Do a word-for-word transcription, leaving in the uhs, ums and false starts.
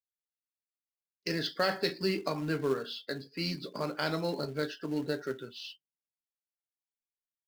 It is practically omnivorous and feeds on animal and vegetable detritus.